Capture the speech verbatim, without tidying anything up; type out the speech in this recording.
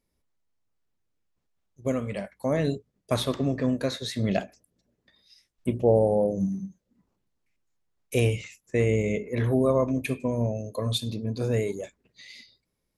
Bueno, mira, con él pasó como que un caso similar. Tipo, este, él jugaba mucho con, con los sentimientos de ella.